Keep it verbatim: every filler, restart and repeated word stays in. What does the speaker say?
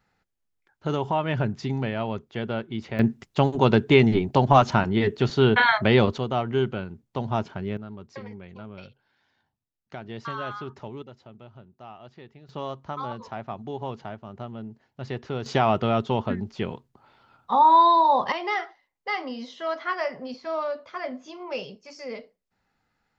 它的画面很精美啊，我觉得以前中国的电影动画产业就是没有做到日本动画产业那么精美，那么感觉现在是投入的成本很大，而且听说他们采访幕后采访，他们那些特效啊都要做很久。哦，哎，那那你说它的，你说它的精美，就是